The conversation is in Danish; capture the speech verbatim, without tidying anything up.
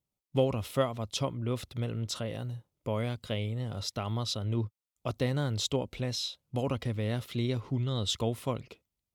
Hvor der før var tom luft mellem træerne, bøjer grene og stammer sig nu og danner en stor plads, hvor der kan være flere hundrede skovfolk.